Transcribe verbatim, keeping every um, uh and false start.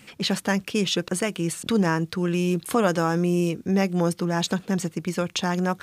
és aztán később az egész dunántúli forradalmi megmozdulásnak, Nemzeti Bizottságnak